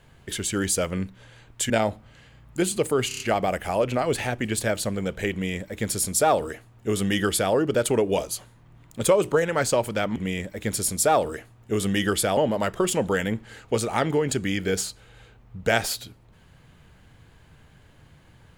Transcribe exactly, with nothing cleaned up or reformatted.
six or Series seven. To now, this is the first job out of college, and I was happy just to have something that paid me a consistent salary. It was a meager salary, but that's what it was. And so I was branding myself with that me a consistent salary. It was a meager salary. My personal branding was that I'm going to be this best